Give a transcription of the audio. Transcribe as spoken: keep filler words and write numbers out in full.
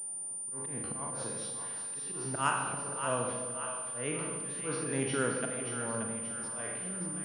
Broken promises. This was not part of play. This was the nature of Babylon. It's like